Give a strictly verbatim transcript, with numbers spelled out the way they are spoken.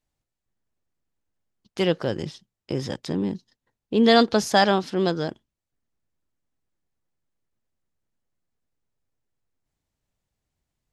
Ter o código. Exatamente. Ainda não te passaram a formador.